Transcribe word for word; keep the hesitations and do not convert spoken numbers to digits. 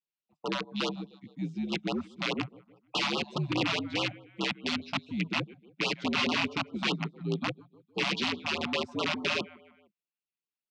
izleyici görürsünler. Hayatın dili bence yönetmeni çok iyiydi. Gerçekten çok güzel yapılıyordu. Oyuncunun performansına kadar